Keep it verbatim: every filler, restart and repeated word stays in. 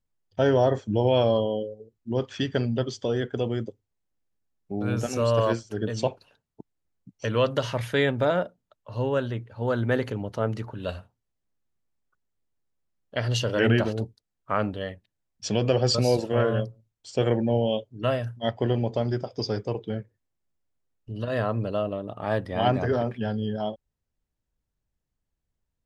ايوه عارف اللي هو الواد فيه كان لابس طاقية كده بيضة ودانه مستفزة بالظبط كده ال... صح؟ الواد ده حرفيا بقى هو اللي هو الملك المطاعم دي كلها. احنا شغالين غريبة تحته، موت. عنده يعني. بس الواد ده بحس ان هو بس ف صغير يعني. مستغرب ان هو لا يا مع كل المطاعم دي تحت سيطرته يعني. لا يا عم، لا لا لا، عادي عادي وعندك على فكرة. يعني